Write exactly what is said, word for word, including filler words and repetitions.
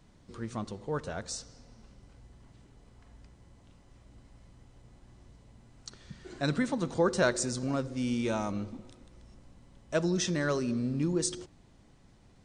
prefrontal cortex. And the prefrontal cortex is one of the um, evolutionarily newest